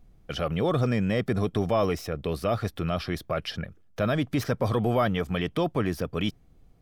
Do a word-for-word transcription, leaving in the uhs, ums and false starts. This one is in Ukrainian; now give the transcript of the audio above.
Державні органи не підготувалися до захисту нашої спадщини. Та навіть після пограбування в Мелітополі запорізькі